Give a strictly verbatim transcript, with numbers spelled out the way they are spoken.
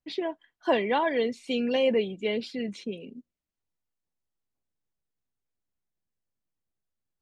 是很让人心累的一件事情。